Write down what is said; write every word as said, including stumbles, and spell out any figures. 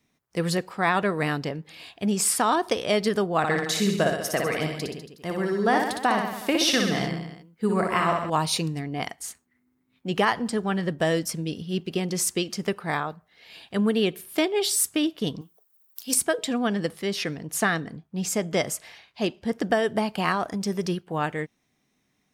There was a crowd around him, and he saw at the edge of the water two boats that were empty. They were left by fishermen who were out washing their nets. And he got into one of the boats, and he began to speak to the crowd. And when he had finished speaking, he spoke to one of the fishermen, Simon, and he said this, "Hey, put the boat back out into the deep water